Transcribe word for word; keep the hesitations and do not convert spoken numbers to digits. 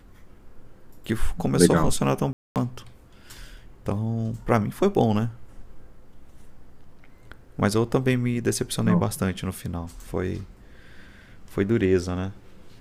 que começou Legal. a funcionar tão bem quanto. Então, pra mim foi bom, né? Mas eu também me decepcionei Não. bastante no final. Foi, foi dureza, né?